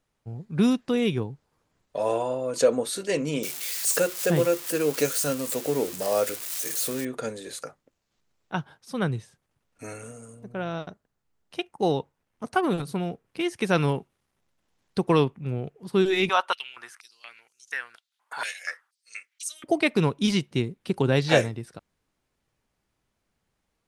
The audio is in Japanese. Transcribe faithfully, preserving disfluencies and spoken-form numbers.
ルート営業。ああ、じゃあもうすでに使ってはい。もらってるお客さんのところを回るって、そういう感じですか？あ、そうなんです。うーだかん。ら、結構、まあ、多分、その、ケイスケさんのところも、そういう営業あったと思うんですけど、あの、似たような。はい。既存顧客の維持って結構大事じはい。ゃないですか。